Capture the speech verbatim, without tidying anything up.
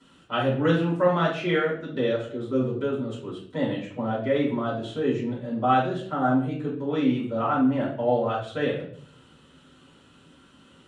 I had risen from my chair at the desk as though the business was finished when I gave my decision, and by this time he could believe that I meant all I said.